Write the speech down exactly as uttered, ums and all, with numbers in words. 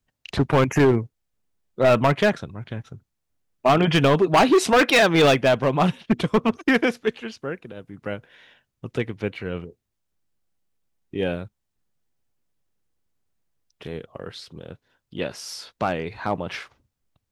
two point two. Uh, Mark Jackson. Mark Jackson. Manu Ginobili. Why are you smirking at me like that, bro? Manu Ginobili. This picture smirking at me, bro. I'll take a picture of it. Yeah. J R. Smith. Yes. By how much?